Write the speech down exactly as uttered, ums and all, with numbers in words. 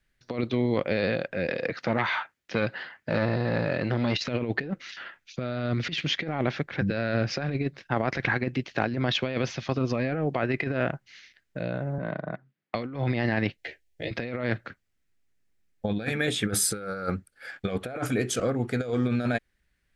برضو آه، آه، اقترحت آه، ان هم يشتغلوا كده. فمفيش مشكلة على فكرة، ده سهل جدا. هبعت لك الحاجات دي تتعلمها شوية بس فترة صغيرة، وبعد كده آه، اقول لهم يعني عليك. انت ايه رأيك؟ والله ماشي، بس آه، لو تعرف الاتش ار وكده قول له ان انا